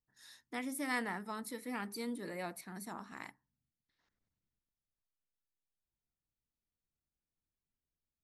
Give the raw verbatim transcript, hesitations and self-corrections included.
但是现在男方却非常坚决的要抢小孩。